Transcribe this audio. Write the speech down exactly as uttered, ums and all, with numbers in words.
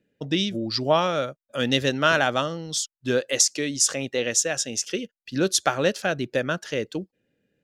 aux joueurs un événement à l'avance de est-ce qu'ils seraient intéressés à s'inscrire. Puis là, tu parlais de faire des paiements très tôt.